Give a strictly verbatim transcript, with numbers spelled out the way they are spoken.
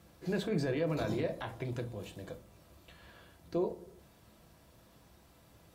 इसने इसको एक जरिया बना लिया है एक्टिंग तक पहुंचने का। तो